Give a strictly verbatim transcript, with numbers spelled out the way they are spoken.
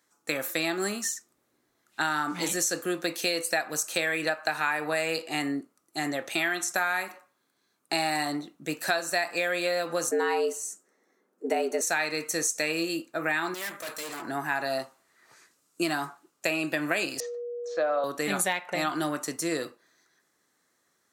their families? Um, right. Is this a group of kids that was carried up the highway and, and their parents died? And because that area was nice, they decided to stay around there, but they don't know how to, you know, they ain't been raised. So they don't, exactly. they don't know what to do.